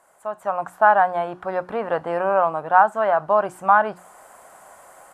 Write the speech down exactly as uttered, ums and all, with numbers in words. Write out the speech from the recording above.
socijalnog staranja i poljoprivrede i ruralnog razvoja Boris Marić.